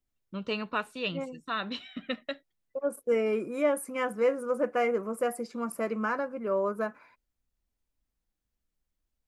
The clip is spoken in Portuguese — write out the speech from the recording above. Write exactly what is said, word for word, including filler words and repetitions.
Não tenho paciência, É, sabe? eu sei. E assim, às vezes você tá, você assiste uma série maravilhosa.